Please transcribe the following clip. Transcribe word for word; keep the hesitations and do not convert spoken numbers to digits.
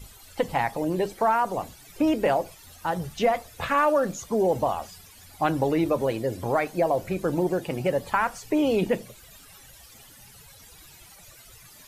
to tackling this problem. He built a jet-powered school bus. Unbelievably, this bright yellow peeper mover can hit a top speed